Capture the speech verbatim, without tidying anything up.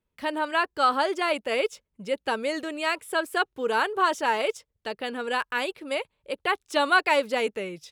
जखन हमरा कहल जाइत अछि जे तमिल दुनियाक सबसँ पुरान भाषा अछि तखन हमरा आँखिमे एकटा चमक आबि जाइत अछि।